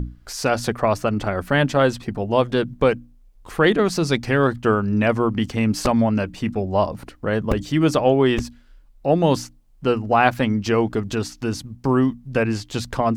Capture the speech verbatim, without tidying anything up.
success across that entire franchise. People loved it, but Kratos as a character never became someone that people loved, right? Like, he was always almost the laughing joke of just this brute that is just constantly